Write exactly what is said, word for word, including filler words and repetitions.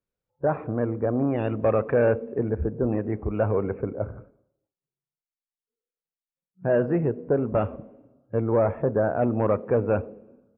تحمل جميع البركات اللي في الدنيا دي كلها واللي في الآخرة. هذه الطلبة الواحدة المركزة